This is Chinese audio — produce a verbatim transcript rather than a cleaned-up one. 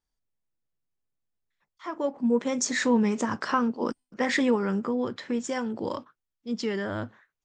泰国恐怖片其实我没咋看过，但是有人跟我推荐过。你觉得